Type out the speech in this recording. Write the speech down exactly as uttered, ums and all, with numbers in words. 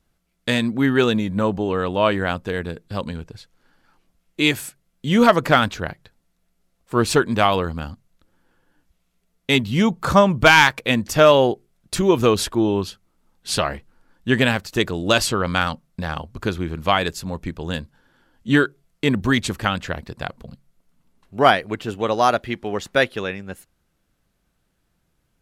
and we really need Noble or a lawyer out there to help me with this. If you have a contract for a certain dollar amount, and you come back and tell two of those schools, sorry, you're going to have to take a lesser amount now because we've invited some more people in, you're in breach of contract at that point. Right, which is what a lot of people were speculating. That